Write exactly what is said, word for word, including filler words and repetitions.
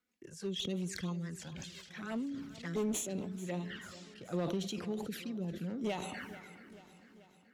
so schnell wie es kam, meinst du? Kam, ja. Ging es dann auch wieder. Okay, aber richtig hochgefiebert, ne? Ja.